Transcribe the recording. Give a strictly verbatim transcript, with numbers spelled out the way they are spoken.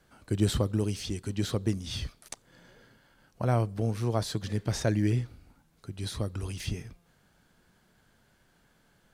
Que Dieu soit glorifié, que Dieu soit béni. Voilà, bonjour à ceux que je n'ai pas salués. Que Dieu soit glorifié.